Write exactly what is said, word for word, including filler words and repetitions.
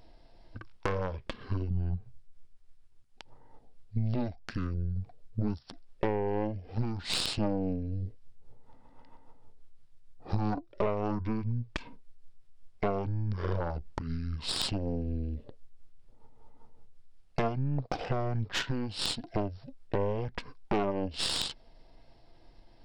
at him, looking with all her soul, her ardent, unhappy soul, unconscious of aught else